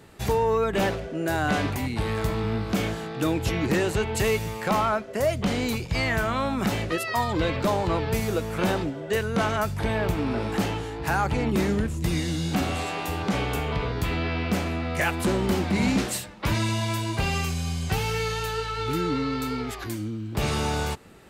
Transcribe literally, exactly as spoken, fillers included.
Board at nine p m Don't you hesitate, carpe diem. It's only gonna be la creme de la creme. How can you refuse? Captain Pete's